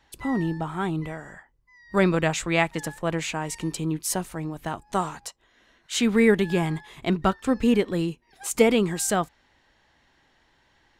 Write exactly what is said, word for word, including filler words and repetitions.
pony behind her. Rainbow Dash reacted to Fluttershy's continued suffering without thought. She reared again and bucked repeatedly, steadying herself